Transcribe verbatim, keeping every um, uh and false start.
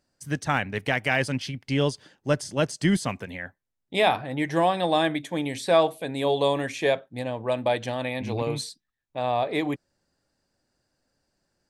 the time. They've got guys on cheap deals. Let's let's do something here. Yeah, and you're drawing a line between yourself and the old ownership, you know, run by John Angelos. Mm-hmm. Uh, it would